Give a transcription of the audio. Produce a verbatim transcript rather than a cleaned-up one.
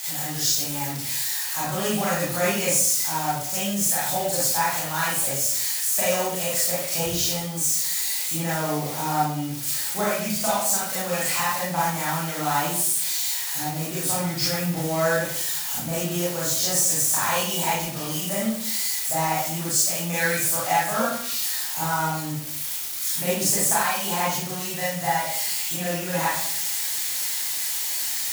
to understand. I believe one of the greatest uh, things that holds us back in life is failed expectations. You know, um, where you thought something would have happened by now in your life. Uh, maybe it was on your dream board. Uh, maybe it was just society had you believing that you would stay married forever. Um, maybe society had you believing that, you know, you would have